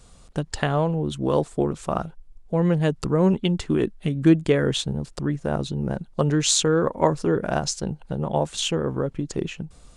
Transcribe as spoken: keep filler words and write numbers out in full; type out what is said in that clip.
The town was well fortified. Ormond had thrown into it a good garrison of three thousand men, under Sir Arthur Aston, an officer of reputation.